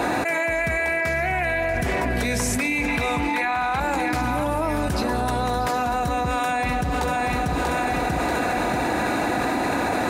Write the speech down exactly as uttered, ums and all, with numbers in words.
किसी को प्यार हो जाए।